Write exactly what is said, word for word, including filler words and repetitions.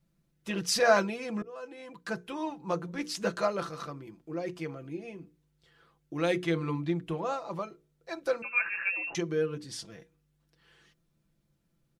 תרצה עניים, לא עניים, כתוב, מגבית צדקה לחכמים. אולי כי הם עניים, אולי כי הם לומדים תורה, אבל הם תלמידים שבארץ ישראל.